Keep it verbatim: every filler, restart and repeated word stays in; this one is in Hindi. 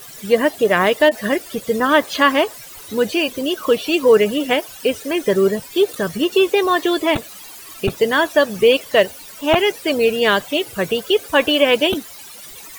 यह किराए का घर कितना अच्छा है। मुझे इतनी खुशी हो रही है, इसमें जरूरत की सभी चीजें मौजूद हैं। इतना सब देखकर हैरत से मेरी आंखें फटी की फटी रह गईं।